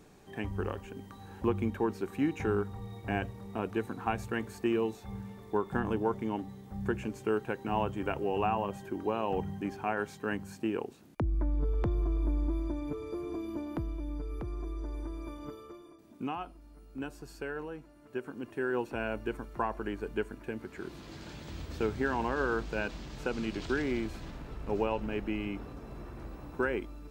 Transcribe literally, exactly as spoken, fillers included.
tank production. Looking towards the future at uh, different high-strength steels, we're currently working on friction stir technology that will allow us to weld these higher strength steels. Not necessarily. Different materials have different properties at different temperatures. So here on Earth at seventy degrees, a weld may be great.